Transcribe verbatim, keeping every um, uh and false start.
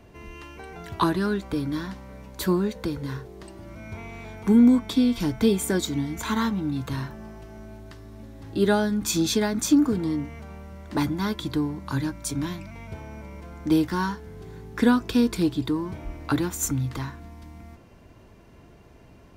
어려울 때나 좋을 때나 묵묵히 곁에 있어주는 사람입니다. 이런 진실한 친구는 만나기도 어렵지만 내가 그렇게 되기도 어렵습니다.